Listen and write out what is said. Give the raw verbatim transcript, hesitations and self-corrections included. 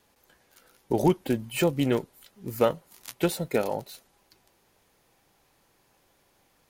Route d'Urbino, vingt, deux cent quarante